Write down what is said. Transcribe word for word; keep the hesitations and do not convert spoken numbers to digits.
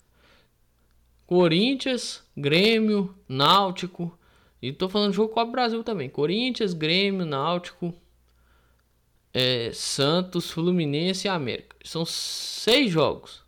Corinthians, Grêmio, Náutico. E tô falando de jogo Copa Brasil também. Corinthians, Grêmio, Náutico, é, Santos, Fluminense e América. São seis jogos.